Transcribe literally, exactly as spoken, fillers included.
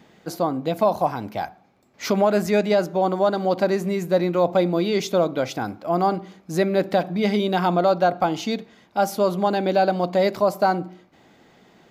دفاع خواهند کرد. شمار زیادی از بانوان معترض نیز در این راهپیمایی اشتراک داشتند. آنان ضمن تقبیح این حملات در پنجشیر از سازمان ملل متحد خواستند